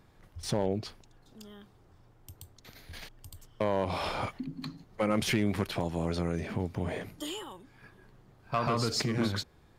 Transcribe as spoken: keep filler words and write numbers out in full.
sound. Yeah. Oh, but I'm streaming for twelve hours already. Oh boy. Damn. How does it look